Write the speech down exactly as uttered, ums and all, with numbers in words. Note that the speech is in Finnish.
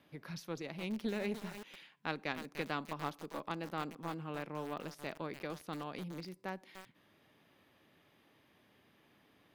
ja kasvoisia henkilöitä. Älkää nyt ketään pahastuko, annetaan vanhalle rouvalle se oikeus sanoa ihmisistä, että